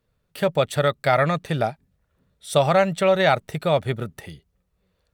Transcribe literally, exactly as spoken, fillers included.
ପଛର କାରଣ ଥିଲା ସହରାଞ୍ଚଳରେ ଆର୍ଥିକ ଅଭିବୃଦ୍ଧି ।